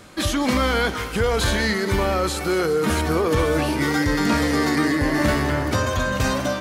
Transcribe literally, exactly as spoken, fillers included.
Κι ας είμαστε φτωχοί.